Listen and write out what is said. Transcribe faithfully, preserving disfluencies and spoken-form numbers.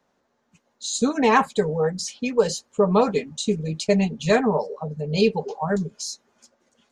Soon afterwards he was promoted to lieutenant general of the naval armies.